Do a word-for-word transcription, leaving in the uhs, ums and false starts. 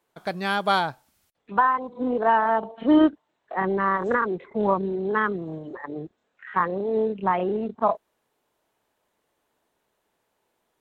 กัญญาว่าบ้านที่ว่าพึกอันน่ะน้ำท่วมน้ำอันขังไหลเซาะ